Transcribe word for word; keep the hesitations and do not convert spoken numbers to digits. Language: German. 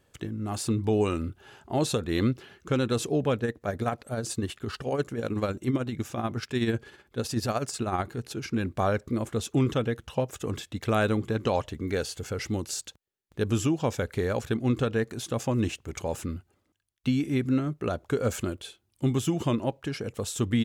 den nassen Bohlen. Außerdem könne das Oberdeck bei Glatteis nicht gestreut werden, weil immer die Gefahr bestehe, dass die Salzlake zwischen den Balken auf das Unterdeck tropft und die Kleidung der dortigen Gäste verschmutzt. Der Besucherverkehr auf dem Unterdeck ist davon nicht betroffen. Die Ebene bleibt geöffnet. Um Besuchern optisch etwas zu bieten,